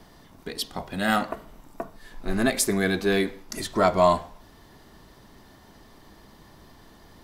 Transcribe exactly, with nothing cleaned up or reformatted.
bits popping out. And then the next thing we're going to do is grab our